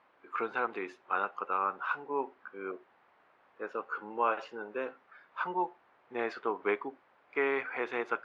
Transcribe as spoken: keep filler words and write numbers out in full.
그런 사람들이 많았거든. 한국 그에서 근무하시는데 한국 내에서도 외국계 회사에서